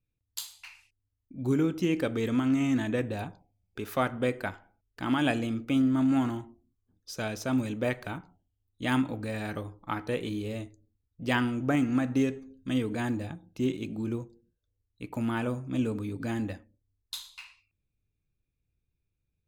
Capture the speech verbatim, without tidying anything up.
Gulu tye i kabedo mangen adada pi Fort Baker ka ma lalim piny ma munu Sir Samuel Baker yam ogero otte iye. Jang beng madit me Uganda tye i gulu i kumalo me lobo Uganda.